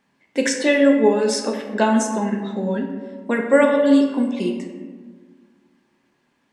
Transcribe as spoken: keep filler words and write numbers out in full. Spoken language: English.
The exterior walls of Gunston Hall were probably complete.